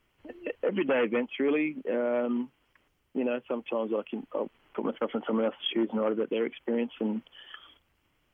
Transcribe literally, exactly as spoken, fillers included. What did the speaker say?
everyday events, really. Um, you know, sometimes I can I'll put myself in someone else's shoes and write about their experience, and